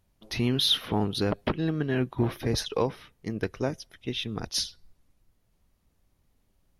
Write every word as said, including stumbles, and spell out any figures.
Teams from the preliminary group faced off in the classification matches.